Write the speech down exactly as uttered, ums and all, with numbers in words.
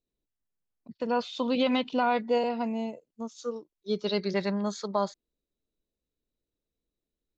Mesela sulu yemeklerde hani nasıl yedirebilirim, nasıl bas...